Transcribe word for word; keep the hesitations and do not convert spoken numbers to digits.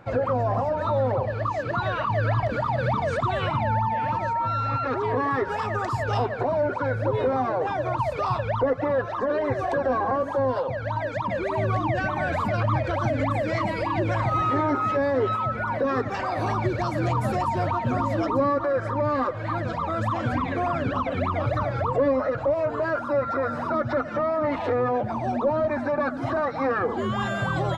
这个往后坐。Opposes the crowd. That gives grace to the humble. You say that love is love. Well, if our message is such a fairy tale, why does it upset you?